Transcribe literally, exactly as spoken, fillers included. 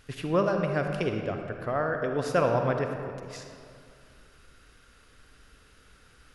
If you will let me have Katie, Doctor Carr, it will settle all my difficulties.